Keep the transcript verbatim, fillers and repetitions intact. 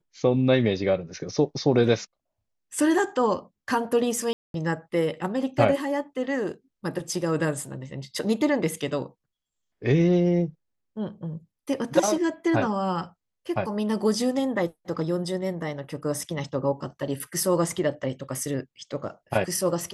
そんなイメージがあるんですけど、そそれです。それだとカントリースウェインになって、アメリカはい。で流行ってるまた違うダンスなんですね。ちょ似てるんですけど。ええ、うんうん。で、私だがやってるはい、のは、結はい。構みんなごじゅうねんだいとかよんじゅうねんだいの曲が好きな人が多かったり、服装が好きだったりとかする人が、はい。服装が好き